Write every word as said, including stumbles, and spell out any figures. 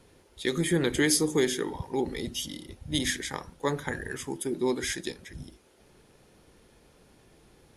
杰克逊的追思会是网络媒体历史上观看人数最多的事件之一。